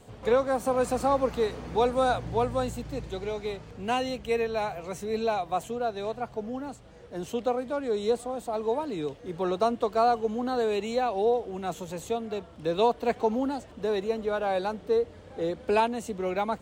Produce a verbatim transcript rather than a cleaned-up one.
Creo que va a ser rechazado porque, vuelvo a, vuelvo a insistir, yo creo que nadie quiere la, recibir la basura de otras comunas en su territorio y eso es algo válido. Y por lo tanto cada comuna debería, o una asociación de, de dos, tres comunas, deberían llevar adelante eh, planes y programas